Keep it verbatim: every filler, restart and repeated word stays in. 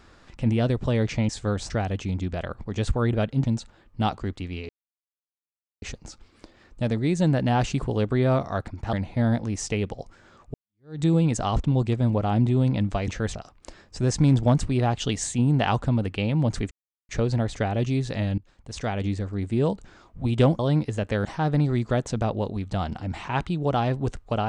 Can the other player change versus strategy and do better? We're just worried about intentions, not group deviations. Now, the reason that Nash equilibria are inherently stable. What you're doing is optimal given what I'm doing and vice versa. So this means once we've actually seen the outcome of the game, once we've chosen our strategies and the strategies are revealed, we don't is that there have any regrets about what we've done. I'm happy what I with what I